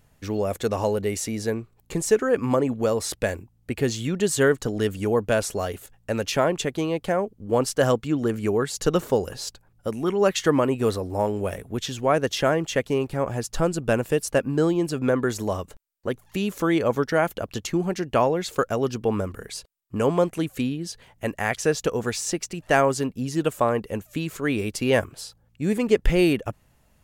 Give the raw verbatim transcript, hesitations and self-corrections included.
After the holiday season, consider it money well spent because you deserve to live your best life, and the Chime checking account wants to help you live yours to the fullest. A little extra money goes a long way, which is why the Chime checking account has tons of benefits that millions of members love, like fee-free overdraft up to two hundred dollars for eligible members, no monthly fees, and access to over sixty thousand easy-to-find and fee-free A T Ms. You even get paid a